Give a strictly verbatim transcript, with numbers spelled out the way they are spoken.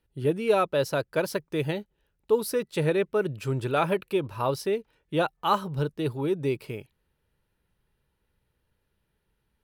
यदि आप ऐसा कर सकते हैं, तो उसे चेहरे पर झुंझलाहट के भाव से या आह भरते हुए देखें।